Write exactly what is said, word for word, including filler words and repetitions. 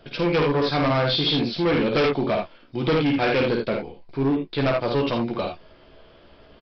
총격으로 사망한 시신 이십팔 구가 무더기 발견됐다고 부르키나파소 정부가